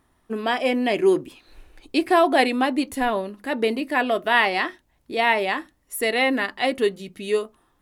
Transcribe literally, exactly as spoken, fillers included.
ma en Nairobi. Ikawo gari madhi town ka bendi kalo Othaya, Yaya, Serena aito G P O.